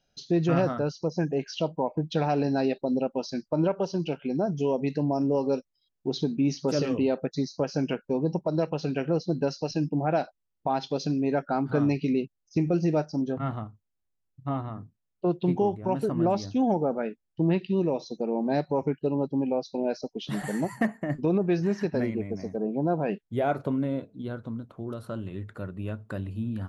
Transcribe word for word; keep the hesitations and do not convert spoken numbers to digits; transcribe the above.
उस पे जो हाँ है हाँ। दस परसेंट एक्स्ट्रा प्रॉफिट चढ़ा लेना, या पंद्रह परसेंट, पंद्रह परसेंट रख लेना। जो अभी तो मान लो अगर उसमें बीस चलो। परसेंट या पच्चीस परसेंट रखते होगे तो पंद्रह परसेंट रख लो, उसमें दस परसेंट तुम्हारा, पांच परसेंट मेरा, काम करने हाँ के लिए। सिंपल सी बात समझो। हाँ हाँ हाँ हाँ। तो ठीक तुमको हो गया, मैं प्रॉफिट समझ लॉस गया। क्यों होगा भाई? तुम्हें क्यों लॉस करो? मैं प्रॉफिट करूंगा तुम्हें लॉस करूंगा, ऐसा कुछ नहीं करना। दोनों बिजनेस के नहीं नहीं तरीके से नहीं, करेंगे ना भाई। यार तुमने यार तुमने थोड़ा सा लेट कर दिया, कल ही